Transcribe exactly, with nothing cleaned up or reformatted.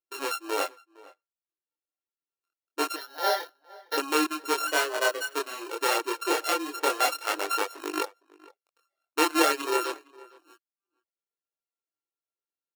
Maybe